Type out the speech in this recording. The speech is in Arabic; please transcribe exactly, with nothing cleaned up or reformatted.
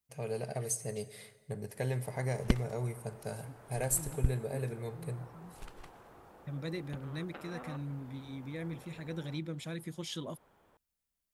ولا لا، بس يعني احنا بنتكلم في حاجة قديمة قوي، فانت هرست كل المقالب الممكنة. كان بادئ ببرنامج كده، كان بي بيعمل فيه حاجات غريبة، مش عارف يخش القفص